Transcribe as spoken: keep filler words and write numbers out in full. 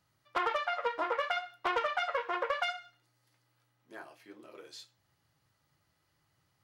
Now, if you'll notice,